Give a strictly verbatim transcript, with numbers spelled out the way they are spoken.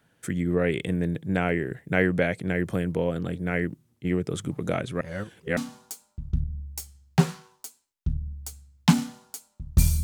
for you, right? And then now you're now you're back and now you're playing ball and like now you're you're with those group of guys, right? Yeah. yeah.